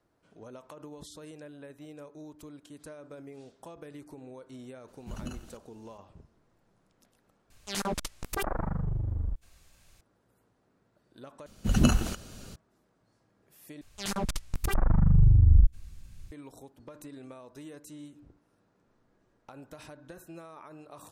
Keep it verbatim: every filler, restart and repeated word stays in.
ولقد وصينا الذين أوتوا الكتاب من قبلكم وإياكم أن اتقوا الله لقد في الخطبة الماضية أن تحدثنا عن أخبار